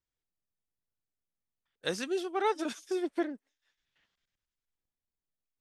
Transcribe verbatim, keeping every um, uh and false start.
Ese mismo aparato.